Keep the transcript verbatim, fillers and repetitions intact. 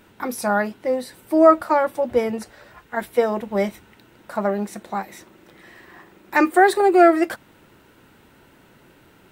I'm sorry, those four colorful bins are filled with coloring supplies. I'm first going to go over the